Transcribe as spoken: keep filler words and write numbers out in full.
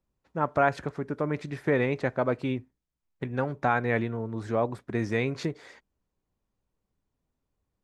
Na prática foi totalmente diferente, acaba que ele não tá, né, ali no- nos jogos presente.